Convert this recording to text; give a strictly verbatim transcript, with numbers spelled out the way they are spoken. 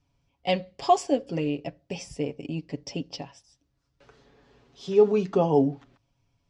and possibly a bit that you could teach us. Here we go.